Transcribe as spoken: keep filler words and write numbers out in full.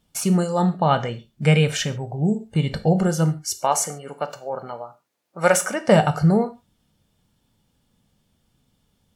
симой лампадой, горевшей в углу перед образом Спаса Нерукотворного. В раскрытое окно